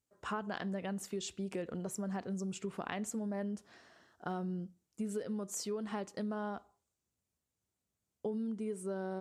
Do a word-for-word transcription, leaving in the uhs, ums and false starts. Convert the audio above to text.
Partner einem da ganz viel spiegelt und dass man halt in so einem Stufe eins Moment ähm, diese Emotion halt immer um diese